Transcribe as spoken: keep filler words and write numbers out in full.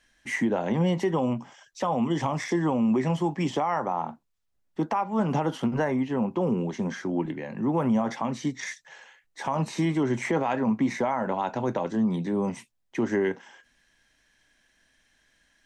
区的，因为这种像我们日常吃这种维生素 B 十二吧，就大部分它都存在于这种动物性食物里边。如果你要长期吃，长期就是缺乏这种 B 十二的话，它会导致你这种就是